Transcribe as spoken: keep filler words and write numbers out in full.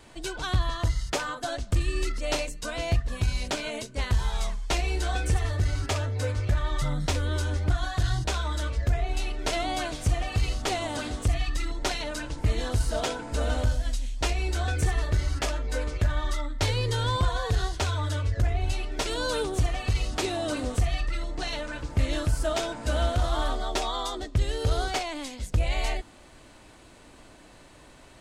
You are while the D J's breaking it down. Ain't no telling what we're gonna, but I'm gonna break you and take you and take you where it feels so good. Ain't no telling what we're gonna, ain't no, but I'm gonna break you and take you and take you where it feels so good. All I wanna do, oh yeah, is get